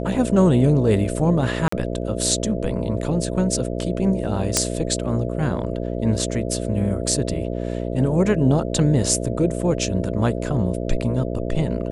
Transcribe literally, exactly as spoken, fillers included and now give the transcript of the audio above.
I have known a young lady form a habit of stooping in consequence of keeping the eyes fixed on the ground in the streets of New York City in order not to miss the good fortune that might come of picking up a pin.